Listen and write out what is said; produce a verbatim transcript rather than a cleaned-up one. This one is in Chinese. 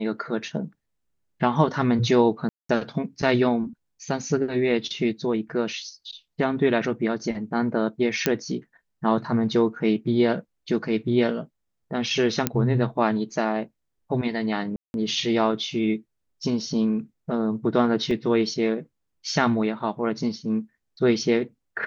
一个课程，然后他们就可能再通再用三四个月去做一个相对来说比较简单的毕业设计，然后他们就可以毕业就可以毕业了。但是像国内的话，你在后面的两年你是要去进行嗯、呃、不断的去做一些项目也好，或者进行做一些